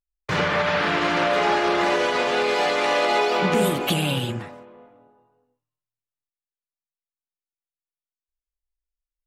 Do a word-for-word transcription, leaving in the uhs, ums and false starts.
Big game.